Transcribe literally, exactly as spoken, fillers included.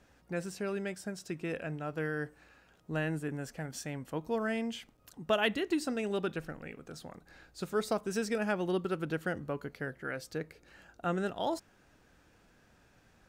necessarily make sense to get another lens in this kind of same focal range. But I did do something a little bit differently with this one. So first off, this is going to have a little bit of a different bokeh characteristic. Um, and then also